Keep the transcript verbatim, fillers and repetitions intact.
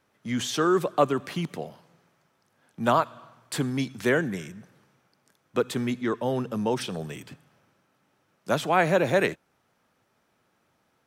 You serve other people, not to meet their need, but to meet your own emotional need. That's why I had a headache.